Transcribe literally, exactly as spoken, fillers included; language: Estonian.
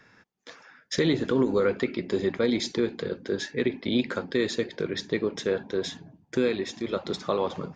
Sellised olukorrad tekitasid välistöötajates, eriti I K T sektoris tegutsejates, tõelist üllatust halvas mõttes.